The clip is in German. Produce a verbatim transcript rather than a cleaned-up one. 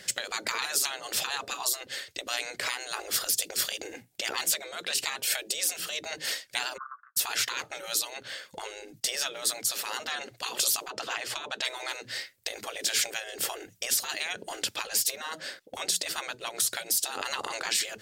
Beispiel über Geiseln und Feuerpausen, die bringen keinen langfristigen Frieden. Die einzige Möglichkeit für diesen Frieden wäre Zwei-Staaten-Lösung. Um diese Lösung zu verhandeln, braucht es aber drei Vorbedingungen: den politischen Willen von Israel und Palästina und die Vermittlungskünste einer engagierten